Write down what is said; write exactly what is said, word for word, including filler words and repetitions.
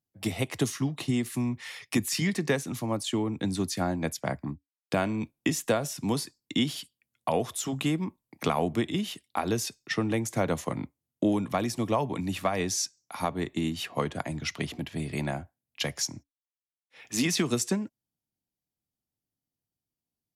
gehackte Flughäfen, gezielte Desinformation in sozialen Netzwerken. Dann ist das, muss ich auch zugeben, glaube ich, alles schon längst Teil davon. Und weil ich es nur glaube und nicht weiß, habe ich heute ein Gespräch mit Verena Jackson. Sie ist Juristin